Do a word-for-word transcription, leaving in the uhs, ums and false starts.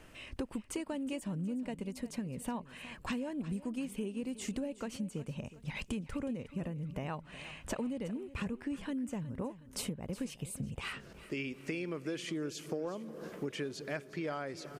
또 국제관계 전문가들을 초청해서 과연 미국이 세계를 주도할 것인지에 대해 열띤 토론을 열었는데요. 자, 오늘은 바로 그 현장으로 출발해 보시겠습니다. The theme of this year's forum, which is 에프피아이's